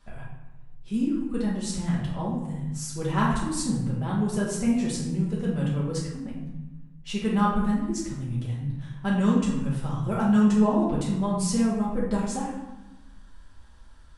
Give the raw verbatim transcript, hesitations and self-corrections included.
He who could understand all this would have to assume that Mademoiselle Stangerson knew that the murderer was coming. She could not prevent his coming again, unknown to her father, unknown to all but to Monsieur Robert Darzac.